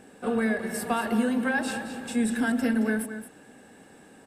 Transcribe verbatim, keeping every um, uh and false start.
aware spot healing brush, choose content aware.